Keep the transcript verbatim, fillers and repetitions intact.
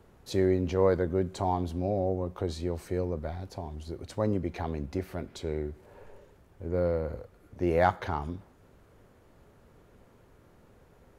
to enjoy the good times more because you'll feel the bad times. It's when you become indifferent to the, the outcome